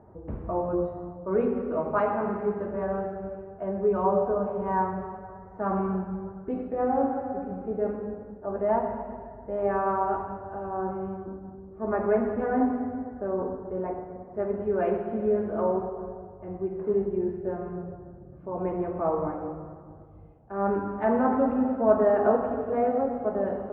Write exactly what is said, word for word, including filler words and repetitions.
old bricks or five hundred liter barrels, and we also have some big barrels. You can see them over there. They are um, from my grandparents, so they're like seventy or eighty years old, and we still use them for many of our wines. Um, I'm not looking for the oaky flavors, for the